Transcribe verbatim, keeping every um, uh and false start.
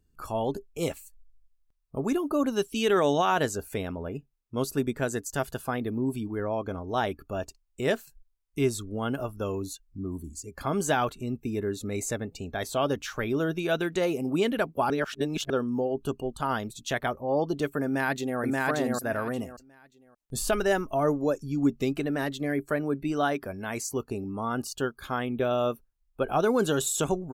called If. Well, we don't go to the theater a lot as a family, mostly because it's tough to find a movie we're all going to like, but If is one of those movies. It comes out in theaters May seventeenth. I saw the trailer the other day, and we ended up watching each other multiple times to check out all the different imaginary, imaginary friends that are in it. Some of them are what you would think an imaginary friend would be like, a nice-looking monster, kind of. But other ones are so